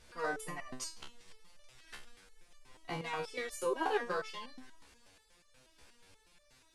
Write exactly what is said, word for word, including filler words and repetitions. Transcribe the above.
cards in it. And now here's the leather version.